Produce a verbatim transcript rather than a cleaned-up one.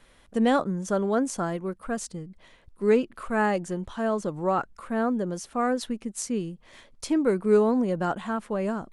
The mountains on one side were crested. Great crags and piles of rock crowned them as far as we could see. Timber grew only about halfway up.